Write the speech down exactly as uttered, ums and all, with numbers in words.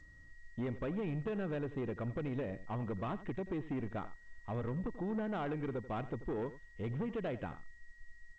என் பையன் இன்டர்னா வேலை செய்யற கம்பெனில அவங்க பாஸ் கிட்ட பேசி இருக்கான். அவன் ரொம்ப கூலான ஆளுங்கிறத பார்த்தப்போ எக்ஸைட்டட் ஆயிட்டான்.